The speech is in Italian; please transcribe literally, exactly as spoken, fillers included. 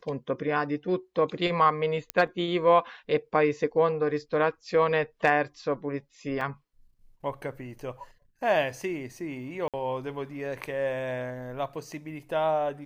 appunto prima di tutto primo amministrativo e poi secondo ristorazione e terzo pulizia. Ho capito. Eh sì, sì, io devo dire che la possibilità di